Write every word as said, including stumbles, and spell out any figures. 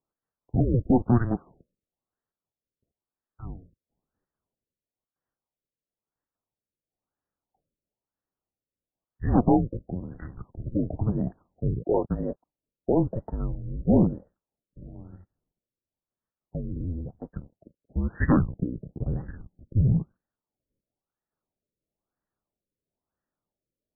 どう怒っております。今、バンコクにいるんですけど、報告でも、あ、でも、バンコクの前に、あの、これ次第の報告があるんですけど、